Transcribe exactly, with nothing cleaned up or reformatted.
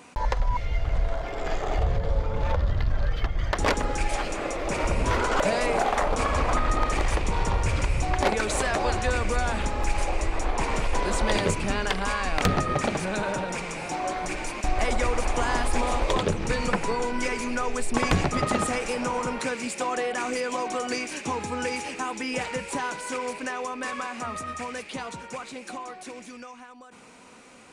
Hey. Hey, yo, Seth, what's good, bruh? This man's kinda high out here. Hey, yo, the flyest motherfucker in the room, yeah, you know it's me. Bitches hating on him cause he started out here locally. Hopefully, I'll be at the top soon. For now, I'm at my house, on the couch, watching cartoons. You know how much...